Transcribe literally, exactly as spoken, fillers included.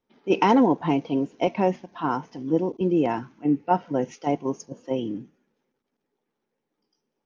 The animal paintings echoes the past of Little India when buffalo stables were seen.